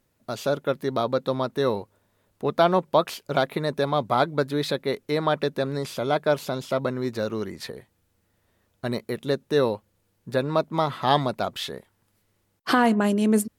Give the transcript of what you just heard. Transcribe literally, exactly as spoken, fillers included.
અસર કરતી બાબતોમાં તેઓ પોતાનો પક્ષ રાખીને તેમાં ભાગ ભજવી શકે એ માટે તેમની સલાહકાર સંસ્થા બનવી જરૂરી છે અને એટલે જ તેઓ જનમતમાં હા મત આપશે. Hi, my name is